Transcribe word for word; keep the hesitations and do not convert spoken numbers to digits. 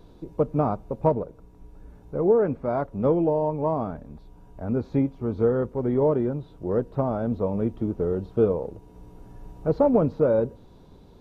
but not the public. There were, in fact, no long lines, and the seats reserved for the audience were at times only two-thirds filled. As someone said,